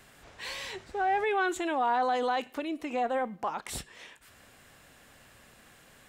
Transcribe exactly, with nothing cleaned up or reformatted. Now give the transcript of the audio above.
So every once in a while, I like putting together a box